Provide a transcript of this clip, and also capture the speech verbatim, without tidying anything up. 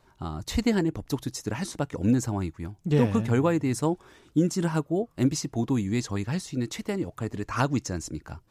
아, 최대한의 법적 조치들을 할 수밖에 없는 상황이고요. 예. 또 그 결과에 대해서 인지를 하고 엠비씨 보도 이후에 저희가 할 수 있는 최대한의 역할들을 다 하고 있지 않습니까?